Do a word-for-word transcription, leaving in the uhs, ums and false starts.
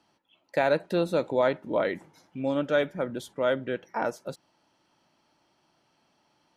Characters are quite wide; Monotype have described it as a